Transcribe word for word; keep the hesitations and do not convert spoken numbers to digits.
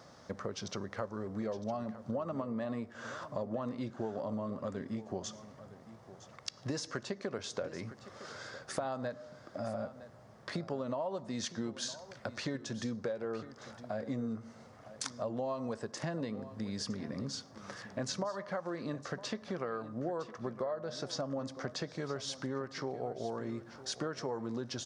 approaches to recovery. We are one, one among many, uh, one equal among other equals. This particular study found that uh, people in all of these groups appeared to do better uh, in along with attending these meetings. And Smart Recovery in particular worked regardless of someone's particular spiritual or, or, spiritual or religious